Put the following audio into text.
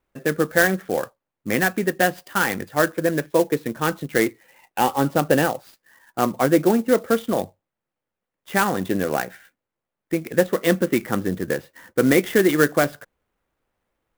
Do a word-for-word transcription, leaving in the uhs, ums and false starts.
that they're preparing for. May not be the best time. It's hard for them to focus and concentrate uh, on something else. Um, are they going through a personal challenge in their life? I think that's where empathy comes into this. But make sure that you request